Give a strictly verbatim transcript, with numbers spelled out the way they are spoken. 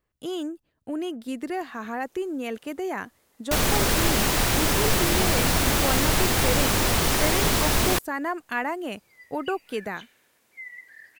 ᱤᱧ ᱩᱱᱤ ᱜᱤᱫᱽᱨᱟᱹ ᱦᱟᱦᱟᱲᱟᱛᱤᱧ ᱧᱮᱞ ᱠᱮᱫᱮᱭᱟ ᱡᱚᱠᱷᱚᱱ ᱤᱧ ᱤᱛᱩᱱ ᱯᱤᱲᱟᱹ ᱨᱮ ᱠᱚᱨᱱᱟᱴᱤᱠ ᱥᱮᱨᱮᱧ ᱥᱮᱨᱮᱧ ᱚᱠᱛᱚ ᱥᱟᱱᱟᱢ ᱟᱲᱟᱝ ᱮ ᱳᱰᱳᱠ ᱠᱮᱫᱟ ᱾